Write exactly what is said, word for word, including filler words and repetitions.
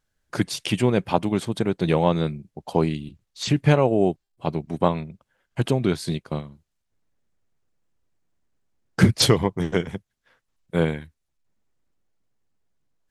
그 지- 기존의 바둑을 소재로 했던 영화는 뭐 거의 실패라고 봐도 무방할 정도였으니까. 그쵸. 네. 네.